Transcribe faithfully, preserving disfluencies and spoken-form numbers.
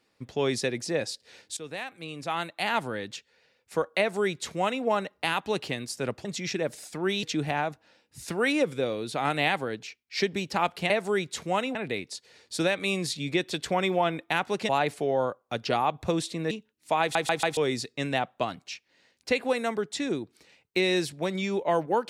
employees that exist. So that means on average, for every twenty-one applicants that apply, you should have three. You have three of those on average should be top can- every twenty candidates. So that means you get to twenty-one applicants, apply for a job posting the five, five, five employees in that bunch. Takeaway number two is when you are working